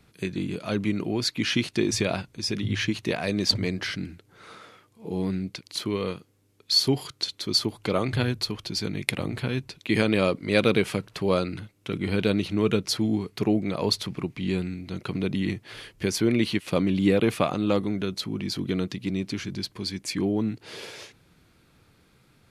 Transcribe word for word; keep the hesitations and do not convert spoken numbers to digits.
Die Albinos-Geschichte ist ja, ist ja die Geschichte eines Menschen. Und zur Sucht, zur Suchtkrankheit, Sucht ist ja eine Krankheit, gehören ja mehrere Faktoren. Da gehört ja nicht nur dazu, Drogen auszuprobieren. Dann kommt ja die persönliche, familiäre Veranlagung dazu, die sogenannte genetische Disposition.